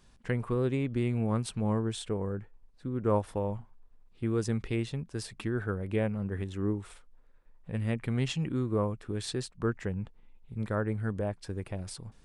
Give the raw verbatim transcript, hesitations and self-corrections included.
Tranquility being once more restored to Udolpho, he was impatient to secure her again under his roof, and had commissioned Ugo to assist Bertrand in guarding her back to the castle.